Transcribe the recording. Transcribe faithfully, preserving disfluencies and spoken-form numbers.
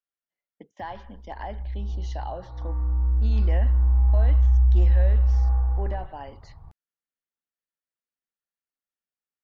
bezeichnet der altgriechische Ausdruck Ile Holz, Gehölz oder Wald.